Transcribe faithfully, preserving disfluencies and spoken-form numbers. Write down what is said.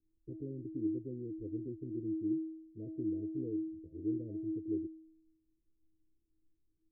So క్లయింట్కి ఇవ్వబోయే presentation గురించి నాకు మనసులో ధైర్యంగా అనిపించట్లేదు.